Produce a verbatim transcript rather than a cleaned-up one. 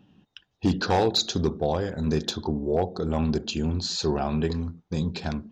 He called to the boy and they took a walk along the dunes surrounding the encampment.